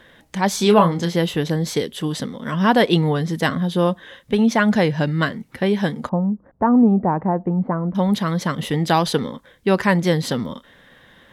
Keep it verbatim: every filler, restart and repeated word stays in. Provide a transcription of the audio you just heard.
他希望这些学生写出什么，然后他的引文是这样，他说冰箱可以很满，可以很空，当你打开冰箱通常想寻找什么又看见什么。